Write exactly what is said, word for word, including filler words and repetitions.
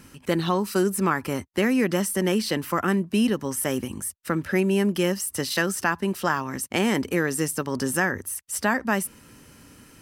Then Whole Foods Market. They're your destination for unbeatable savings. From premium gifts to show-stopping flowers and irresistible desserts. Start by